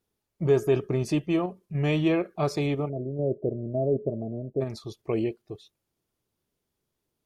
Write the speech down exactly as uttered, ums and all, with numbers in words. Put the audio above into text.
Desde el principio, Meyer ha seguido una línea determinada y permanente en sus proyectos.